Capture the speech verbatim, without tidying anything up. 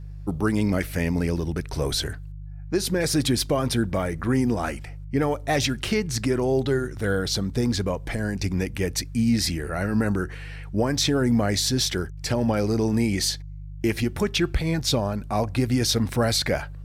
for bringing my family a little bit closer. This message is sponsored by Greenlight. You know, as your kids get older, there are some things about parenting that gets easier. I remember once hearing my sister tell my little niece, "If you put your pants on, I'll give you some Fresca."